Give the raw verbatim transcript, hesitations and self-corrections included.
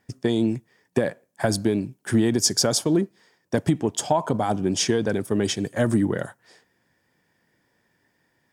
thing that has been created successfully, that people talk about it and share that information everywhere.